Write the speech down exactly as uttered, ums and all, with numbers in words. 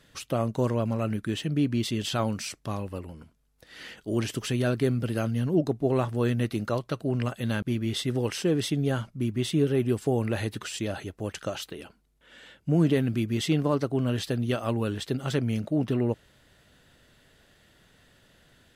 on korvaamalla nykyisen B B C Sounds-palvelun. Uudistuksen jälkeen Britannian ulkopuolella voi netin kautta kuunnella enää B B C World Servicein ja B B C Radio Four lähetyksiä ja podcasteja. Muiden B B C:n valtakunnallisten ja alueellisten asemien kuuntelu